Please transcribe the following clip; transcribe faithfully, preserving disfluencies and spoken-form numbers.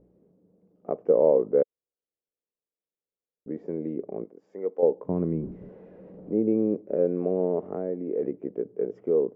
After all, that recently on the Singapore economy needing a more highly educated and skilled